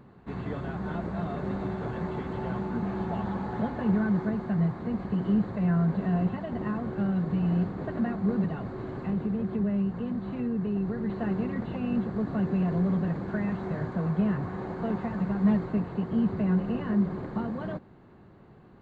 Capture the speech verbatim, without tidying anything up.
Looks like you're on the brakes on that sixty eastbound, uh, headed out of the, looks like about Rubidoux. As you make your way into the Riverside interchange, it looks like we had a little bit of a crash there. So again, slow traffic on that sixty eastbound, and uh, what a